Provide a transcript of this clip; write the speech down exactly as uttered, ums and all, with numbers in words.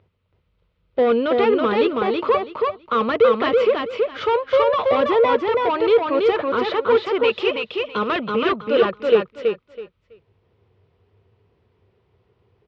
পণ্যটার মালিক পক্ষ আমাদের কাছে কাছে সম্পূর্ণ অজানা অজানা পণ্যের প্রচার আশা করছে দেখে দেখে আমার বিরক্ত লাগছে।